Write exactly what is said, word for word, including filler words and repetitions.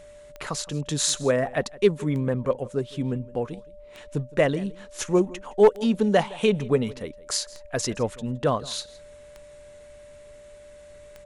accustomed to swear at every member of the human body, the belly, throat, or even the head when it aches, as it often does.